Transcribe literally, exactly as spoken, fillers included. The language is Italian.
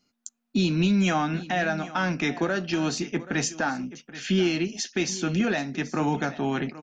I Mignon erano anche coraggiosi e prestanti, fieri, spesso violenti e provocatori.